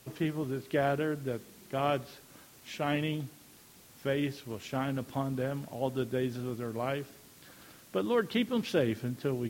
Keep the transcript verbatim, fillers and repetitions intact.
The people that's gathered, that God's shining face will shine upon them all the days of their life. But Lord, keep them safe until we